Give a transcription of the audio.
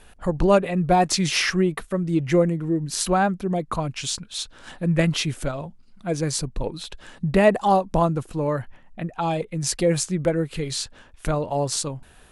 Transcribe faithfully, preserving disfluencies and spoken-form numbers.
Her blood and Batsy's shriek from the adjoining room swam through my consciousness, and then she fell, as I supposed, dead upon the floor, and I, in scarcely better case, fell also.